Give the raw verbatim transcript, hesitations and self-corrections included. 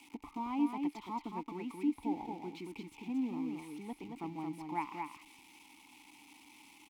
The prize at the top of a greasy pole which is continually slipping from one's grasp.